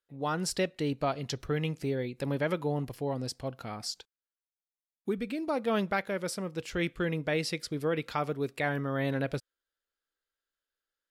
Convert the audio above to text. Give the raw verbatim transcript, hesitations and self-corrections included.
one step deeper into pruning theory than we've ever gone before on this podcast. We begin by going back over some of the tree pruning basics we've already covered with Gary Moran in episode